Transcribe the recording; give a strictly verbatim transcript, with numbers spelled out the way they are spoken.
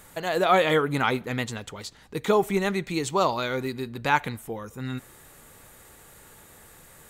And I, I you know, I, I mentioned that twice. The Kofi and M V P as well, or the, the, the back and forth. And then